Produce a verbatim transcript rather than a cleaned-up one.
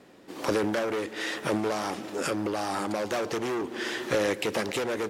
Podem veure amb, la, amb, la, amb el deute viu eh, que tanquem aquest